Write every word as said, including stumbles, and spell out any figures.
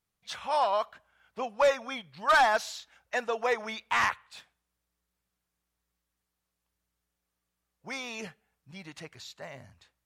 talk, the way we dress, and the way we act. We need to take a stand